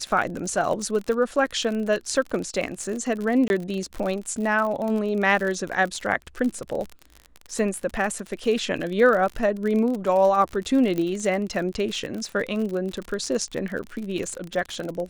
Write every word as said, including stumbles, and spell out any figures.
satisfied themselves with the reflection that circumstances had rendered these points now only matters of abstract principle, since the pacification of Europe had removed all opportunities and temptations for England to persist in her previous objectionable